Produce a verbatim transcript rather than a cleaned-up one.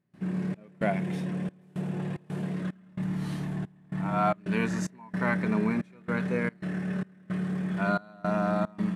No cracks. Um, there's a small crack in the windshield right there. Um,